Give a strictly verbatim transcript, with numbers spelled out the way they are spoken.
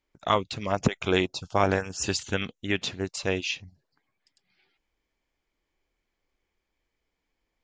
automatically to Valence system utilization.